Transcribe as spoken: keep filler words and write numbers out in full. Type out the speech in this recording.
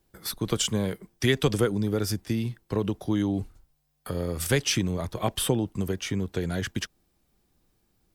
skutočne tieto dve univerzity produkujú väčšinu, a to absolútnu väčšinu tej najšpičkovejšej